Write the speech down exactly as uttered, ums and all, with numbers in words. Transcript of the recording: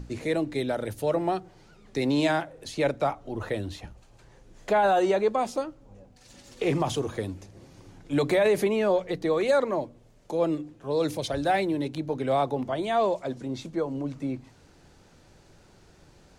Dijeron que la reforma tenía cierta urgencia. Cada día que pasa es más urgente. Lo que ha definido este gobierno, con Rodolfo Saldain y un equipo que lo ha acompañado, al principio multi